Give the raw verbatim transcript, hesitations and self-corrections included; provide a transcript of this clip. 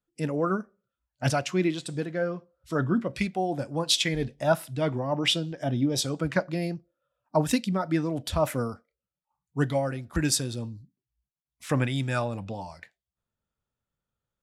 in order, as I tweeted just a bit ago, for a group of people that once chanted F Doug Robertson at a U S Open Cup game, I would think you might be a little tougher regarding criticism from an email and a blog.